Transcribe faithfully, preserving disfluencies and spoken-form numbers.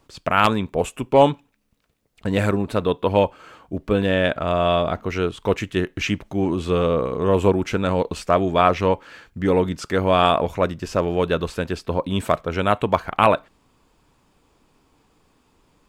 správnym postupom a nehrnúť sa do toho úplne uh, akože skočíte šípku z rozhorúčeného stavu vášho biologického a ochladíte sa vo vode a dostanete z toho infarkt. Takže na to bacha. Ale